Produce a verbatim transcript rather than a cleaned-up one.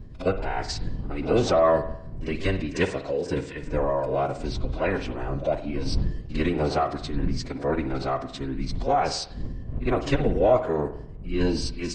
putbacks. I mean, those are, they can be difficult if, if there are a lot of physical players around, but he is getting those opportunities, converting those opportunities. Plus, you know, Kemba Walker is is